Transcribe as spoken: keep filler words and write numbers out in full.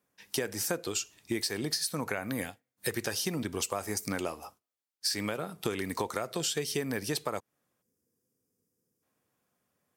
Και αντιθέτως, οι εξελίξεις στην Ουκρανία επιταχύνουν την προσπάθεια στην Ελλάδα. Σήμερα, το ελληνικό κράτος έχει ενεργές παραγωγές